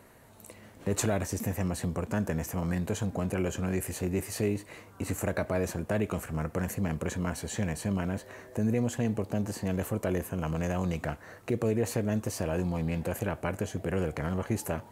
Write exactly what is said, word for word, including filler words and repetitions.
De hecho, la resistencia más importante en este momento se encuentra en los uno dieciséis dieciséis y si fuera capaz de saltar y confirmar por encima en próximas sesiones semanas, tendríamos una importante señal de fortaleza en la moneda única, que podría ser la antesala de un movimiento hacia la parte superior del canal bajista